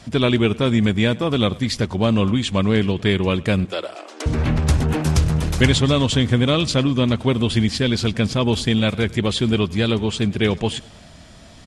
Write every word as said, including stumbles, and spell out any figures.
de la libertad inmediata del artista cubano Luis Manuel Otero Alcántara. Venezolanos en general saludan acuerdos iniciales alcanzados en la reactivación de los diálogos entre oposiciones